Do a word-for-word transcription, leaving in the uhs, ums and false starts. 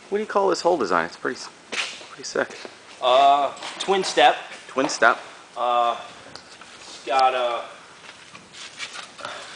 What do you call this hole design? It's pretty, pretty sick. Uh, twin step. Twin step. Uh, it's got a